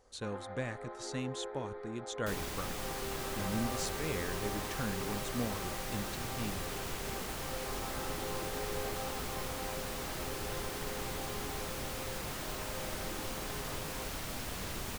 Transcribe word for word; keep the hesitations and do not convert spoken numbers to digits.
themselves back at the same spot they had started from, and in despair they returned once more with empty hands.